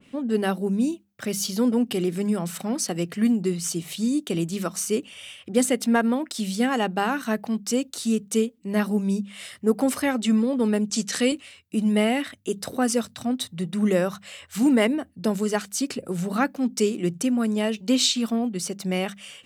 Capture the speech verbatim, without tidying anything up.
De Narumi, précisons donc qu'elle est venue en France avec l'une de ses filles, qu'elle est divorcée. Eh bien, cette maman qui vient à la barre raconter qui était Narumi. Nos confrères du Monde ont même titré « Une mère et trois heures trente de douleur ». Vous-même, dans vos articles, vous racontez le témoignage déchirant de cette mère